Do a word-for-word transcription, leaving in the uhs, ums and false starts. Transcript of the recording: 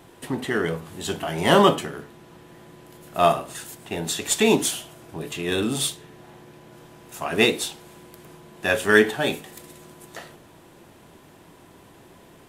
material is a diameter of ten sixteenths, which is five eighths. That's very tight.